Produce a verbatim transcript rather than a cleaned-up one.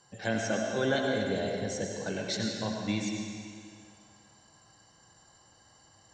The Pensacola area has a collection of these